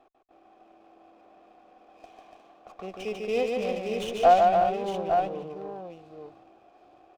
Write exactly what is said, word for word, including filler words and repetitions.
включи песню виш он ю.